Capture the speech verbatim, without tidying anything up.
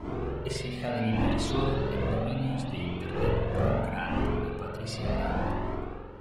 Es hija del inversor en dominios de Internet Ron Grant y Patricia Grant.